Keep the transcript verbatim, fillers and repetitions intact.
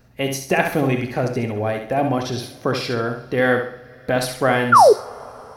It's definitely because Dana White. That much is for sure. They're best friends.